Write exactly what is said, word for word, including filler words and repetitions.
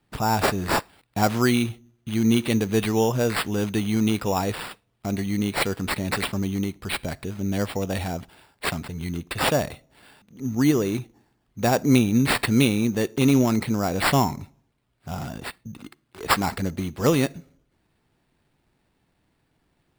classes. Every unique individual has lived a unique life under unique circumstances from a unique perspective, and therefore they have something unique to say. Really, that means to me that anyone can write a song. Uh, it's not going to be brilliant.